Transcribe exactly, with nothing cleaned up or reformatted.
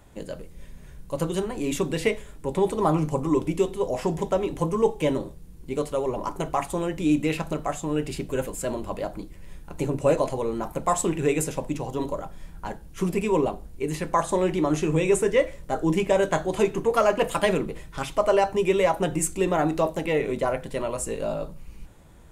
হয়ে যাবে। কথা বুঝেন না? এইসব দেশে প্রথমত তো মানুষ ভদ্রলোক, দ্বিতীয়ত অসভ্যতামি। ভদ্রলোক কেন, যে কথাটা বললাম, আপনার পার্সোনালিটি, এই দেশ আপনার পার্সোনালিটি শিপ করে ফেলছে এমনভাবে, আপনি আপনি এখন ভয়ে কথা বলেন না, আপনার পার্সোনালিটি হয়ে গেছে সব কিছু হজম করা। আর শুরু থেকেই বললাম, এই দেশের পার্সোনালিটি মানুষের হয়ে গেছে যে তার অধিকারে তার কোথাও একটু টোকা লাগলে ফাটাই ফেলবে। হাসপাতালে আপনি গেলে আপনার ডিসক্লেমার, আমি তো আপনাকে ওই যে আরেকটা চ্যানেল আছে